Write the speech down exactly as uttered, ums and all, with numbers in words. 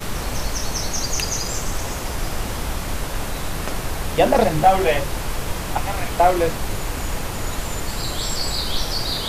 Y anda rentable. Anda rentable.